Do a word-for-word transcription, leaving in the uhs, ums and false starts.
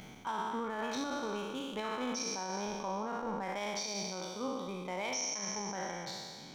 El pluralisme polític veu principalment com una competència entre els grups d'interès en competències.